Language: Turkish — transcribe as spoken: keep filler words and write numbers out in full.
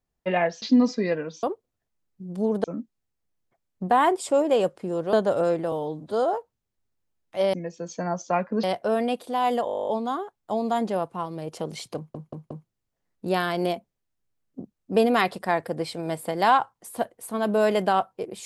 Söylersin. Nasıl uyarırsın? Burada ben şöyle yapıyorum. Burada da öyle oldu. Ee, Mesela sen hasta arkadaş. e, örneklerle ona ondan cevap almaya çalıştım. Yani benim erkek arkadaşım mesela sa- sana böyle da